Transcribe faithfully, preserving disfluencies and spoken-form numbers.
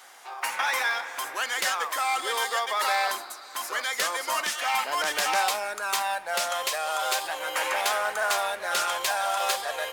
Ah, yeah. When I get the call, when I get the call, when I get the money call, money call.